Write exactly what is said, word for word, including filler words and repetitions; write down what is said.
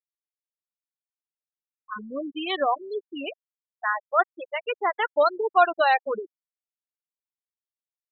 আঙুল দিয়ে রং মিশিয়ে তারপর সেটাকে ছাটা বন্ধ করো দয়া করে।